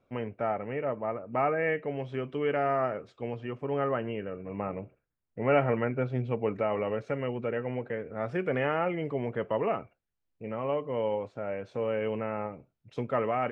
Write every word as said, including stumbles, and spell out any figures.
Comentar, mira, vale, vale como si yo tuviera, como si yo fuera un albañil, hermano. Y mira, realmente es insoportable. A veces me gustaría como que, así, tenía a alguien como que para hablar. Y no, loco, o sea, eso es una, es un calvario.